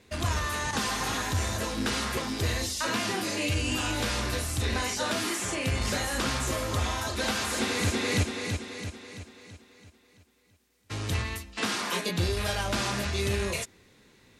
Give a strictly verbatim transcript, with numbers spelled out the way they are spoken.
I can do what I want to do.